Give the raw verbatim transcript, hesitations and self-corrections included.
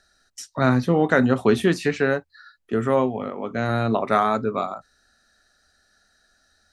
啊，就我感觉回去其实，比如说我我跟老扎对吧？